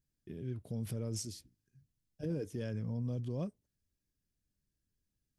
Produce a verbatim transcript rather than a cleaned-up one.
e, konferansı. Evet, yani onlar doğal.